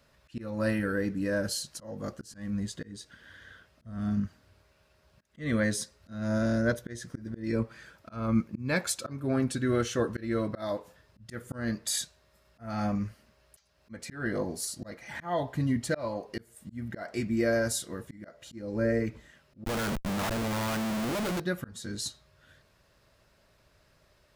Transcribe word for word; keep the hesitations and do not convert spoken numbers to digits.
P L A or A B S. It's all about the same these days. Um, anyways, uh, that's basically the video. Um, next, I'm going to do a short video about different um, materials. Like, how can you tell if you've got A B S or if you've got P L A? What are nylon? What are the differences?